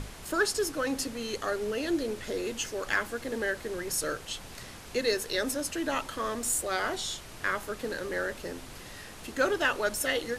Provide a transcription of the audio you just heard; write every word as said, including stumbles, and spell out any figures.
First is going to be our landing page for African American research. It is ancestry dot com slash African American. If you go to that website, you're